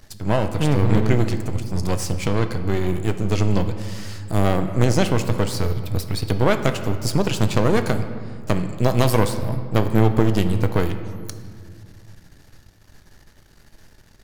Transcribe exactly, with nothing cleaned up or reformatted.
Мало того, что mm-hmm. мы привыкли к тому, что у нас двадцать семь человек, как бы это даже много. Мне, знаешь, вот что хочется тебя спросить. А бывает так, что ты смотришь на человека, там, на, на взрослого, да, вот на его поведение такой,